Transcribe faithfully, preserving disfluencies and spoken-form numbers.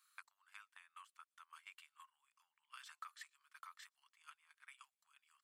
ja kuun helteen nostattama hiki norui oululaisen kaksikymmentäkaksivuotiaan jääkärijoukkueen johtoon.